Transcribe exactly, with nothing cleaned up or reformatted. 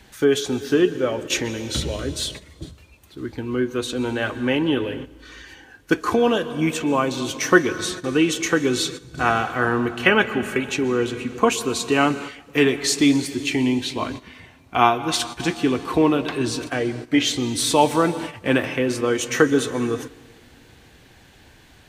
first and third valve tuning slides, so we can move this in and out manually. The cornet utilises triggers. Now these triggers uh, are a mechanical feature, whereas if you push this down, it extends the tuning slide. Uh, this particular cornet is a Bechlin Sovereign, and it has those triggers on the